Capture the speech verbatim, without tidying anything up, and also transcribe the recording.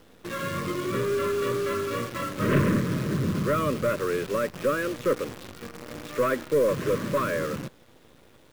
Ground batteries, like giant serpents, strike forth with fire